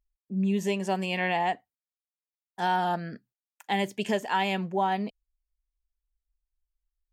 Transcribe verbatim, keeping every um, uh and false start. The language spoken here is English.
musings on the internet. Um, and it's because I am one,